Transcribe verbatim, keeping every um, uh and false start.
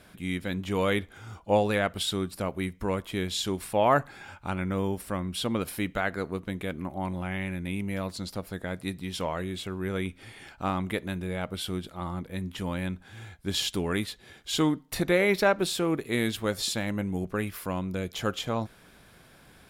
you've enjoyed all the episodes that we've brought you so far. And I know from some of the feedback that we've been getting online and emails and stuff like that, you, you are, you are really um, getting into the episodes and enjoying the stories. So today's episode is with Simon Mowbray from the Churchill.